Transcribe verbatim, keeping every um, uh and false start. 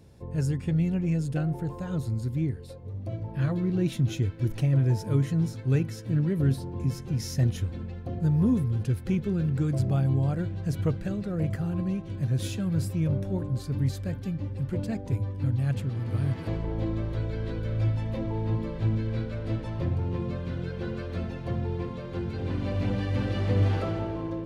as their community has done for thousands of years. Our relationship with Canada's oceans, lakes, and rivers is essential. The movement of people and goods by water has propelled our economy and has shown us the importance of respecting and protecting our natural environment.